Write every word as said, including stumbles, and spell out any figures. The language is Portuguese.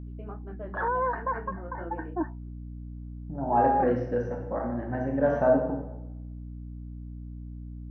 Tem uma mentalidade mais tranquila em relação a ele. Não olha pra isso dessa forma, né? Mas é engraçado